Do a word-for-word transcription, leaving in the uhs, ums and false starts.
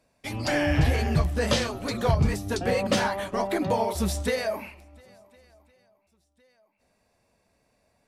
King of the hill, we got Mister Big Mac, rocking balls of steel.